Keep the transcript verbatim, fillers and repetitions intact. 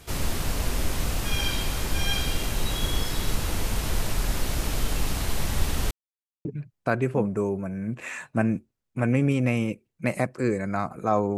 ตอนที่ผมดูมันมันมันไม่มีในในแอปอื่นนะเนาะเรา